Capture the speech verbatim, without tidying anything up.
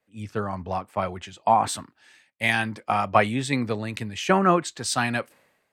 Ether on BlockFi, which is awesome. And uh, by using the link in the show notes to sign up